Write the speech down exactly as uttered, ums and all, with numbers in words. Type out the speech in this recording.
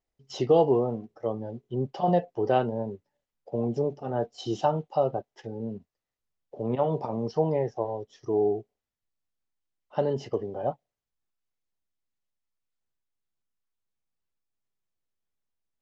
직업은 그러면 인터넷보다는 공중파나 지상파 같은 공영방송에서 주로 하는 직업인가요?